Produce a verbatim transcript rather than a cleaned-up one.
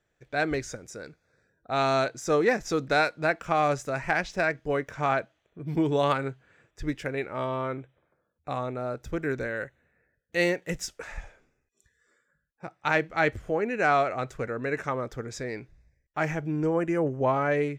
That makes sense then. Uh, so yeah, so that that caused a hashtag boycott Mulan to be trending on on uh, Twitter there, and it's I I pointed out on Twitter, I made a comment on Twitter saying I have no idea why